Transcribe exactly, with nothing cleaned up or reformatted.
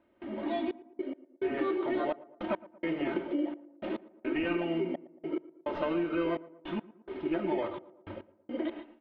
como pequeña, tenían un, los audios de la y ya no bajó.